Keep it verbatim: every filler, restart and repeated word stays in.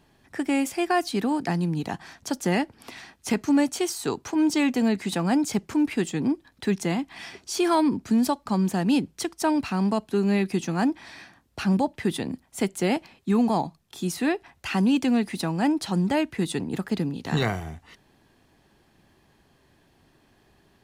크게 세 가지로 나뉩니다. 첫째, 제품의 치수, 품질 등을 규정한 제품 표준. 둘째, 시험 분석 검사 및 측정 방법 등을 규정한 방법 표준. 셋째, 용어, 기술, 단위 등을 규정한 전달 표준. 이렇게 됩니다. 예.